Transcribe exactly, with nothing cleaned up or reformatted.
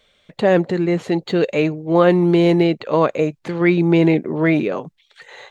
time to listen to a one minute or a three minute reel.